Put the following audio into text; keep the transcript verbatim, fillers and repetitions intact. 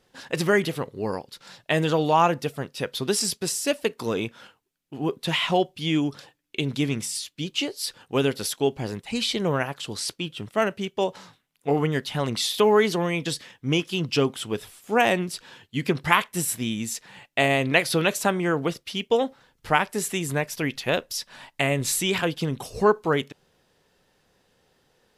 It's a very different world. And there's a lot of different tips. So this is specifically to help you in giving speeches, whether it's a school presentation or an actual speech in front of people, or when you're telling stories, or when you're just making jokes with friends. You can practice these. And next, so next time you're with people, practice these next three tips and see how you can incorporate them